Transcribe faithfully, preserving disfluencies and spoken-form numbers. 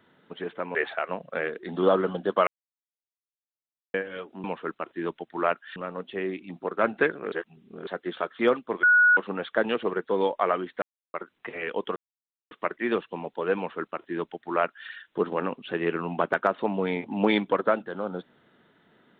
pues ya estamos esa, ¿no? Eh, indudablemente para eh, el Partido Popular una noche importante, de satisfacción, porque tenemos un escaño, sobre todo a la vista que otros partidos como Podemos o el Partido Popular, pues bueno, se dieron un batacazo muy muy importante, ¿no? En este